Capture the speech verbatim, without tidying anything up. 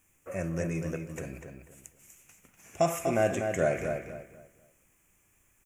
and Lenny Lipton. Puff the Magic Dragon.